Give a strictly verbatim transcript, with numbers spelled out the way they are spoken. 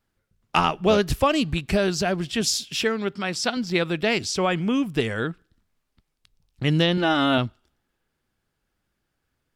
Uh, well, it's funny because I was just sharing with my sons the other day. So I moved there, and then uh,